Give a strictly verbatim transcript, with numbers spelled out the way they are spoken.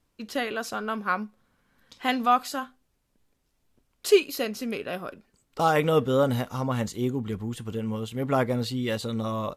I taler sådan om ham. Han vokser ti centimeter i højden. Der er ikke noget bedre, end ham og hans ego bliver boostet på den måde. Som jeg plejer gerne at sige, altså når